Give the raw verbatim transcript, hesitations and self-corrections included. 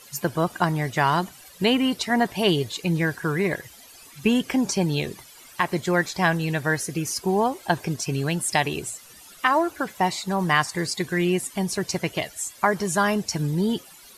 Is the book on your job? Maybe turn a page in your career. Be continued at the Georgetown University School of Continuing Studies. Our professional master's degrees and certificates are designed to meet,